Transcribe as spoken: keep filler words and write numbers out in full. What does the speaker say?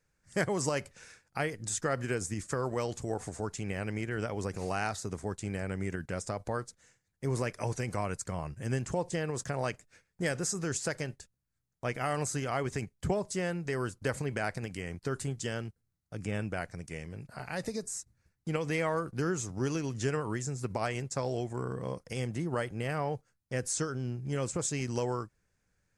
It was like, I described it as the farewell tour for fourteen nanometer. That was like the last of the fourteen nanometer desktop parts. It was like, oh, thank God it's gone. And then twelfth gen was kind of like, yeah, this is their second. Like, honestly, I would think twelfth gen, they were definitely back in the game. thirteenth gen, again, back in the game. And I think it's, you know, they are, there's really legitimate reasons to buy Intel over uh, A M D right now at certain, you know, especially lower